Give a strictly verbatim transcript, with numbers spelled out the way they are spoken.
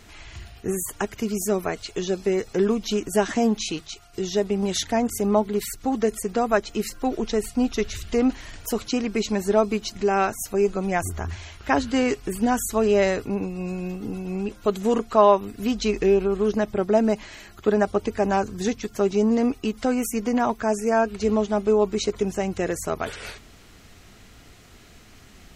zaktywizować, żeby ludzi zachęcić, żeby mieszkańcy mogli współdecydować i współuczestniczyć w tym, co chcielibyśmy zrobić dla swojego miasta. Każdy zna swoje podwórko, widzi różne problemy, które napotyka na, w życiu codziennym i to jest jedyna okazja, gdzie można byłoby się tym zainteresować.